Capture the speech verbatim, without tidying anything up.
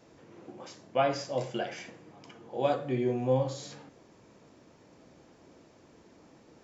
spice of life what do you most